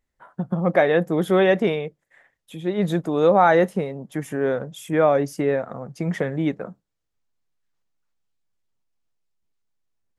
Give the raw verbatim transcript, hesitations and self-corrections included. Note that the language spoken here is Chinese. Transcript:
我感觉读书也挺，就是一直读的话也挺，就是需要一些嗯精神力的。